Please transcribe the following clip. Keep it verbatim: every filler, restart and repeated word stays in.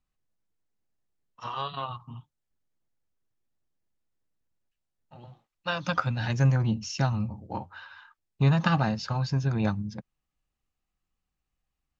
啊，哦，那那可能还真的有点像哦。我原来大阪烧是这个样子。